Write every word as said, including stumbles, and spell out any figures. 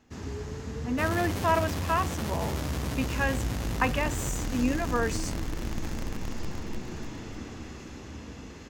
I never really thought it was possible because I guess the universe